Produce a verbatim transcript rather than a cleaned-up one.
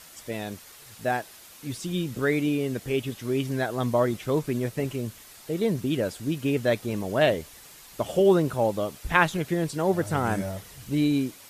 fan, that you see Brady and the Patriots raising that Lombardi trophy, and you're thinking, they didn't beat us. We gave that game away. The holding call, the pass interference in overtime, uh, yeah. the